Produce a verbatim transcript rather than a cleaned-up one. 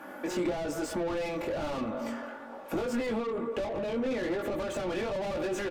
with you guys this morning. Um, for those of you who don't know me or here for the first time, we do have a lot of visitors